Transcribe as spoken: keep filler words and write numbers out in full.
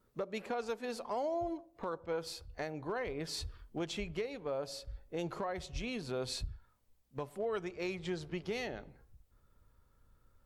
but because of His own purpose and grace, which He gave us in Christ Jesus before the ages began.